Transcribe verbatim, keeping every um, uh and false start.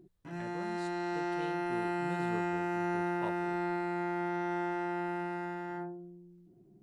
At last they came to a miserable little hovel.